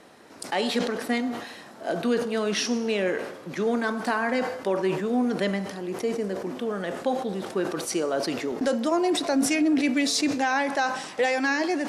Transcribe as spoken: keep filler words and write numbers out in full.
Ai që përkthen duhet njohë shumë mirë gjuhën anëtare, por dhe gjuhën dhe mentalitetin dhe kulturën e popullit ku e përcjell atë gjuhë. Do donim që ta nxjerrnim librin shqip nga arta rajonale dhe